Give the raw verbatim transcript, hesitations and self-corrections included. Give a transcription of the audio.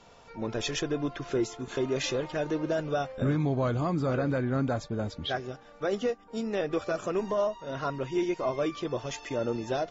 منتشر شده بود تو فیسبوک، خیلی‌ها شیر کرده بودن و روی موبایل ها هم ظاهرا در ایران دست به دست میشه. و اینکه این دختر خانم با همراهی یک آقایی که باهاش پیانو میزد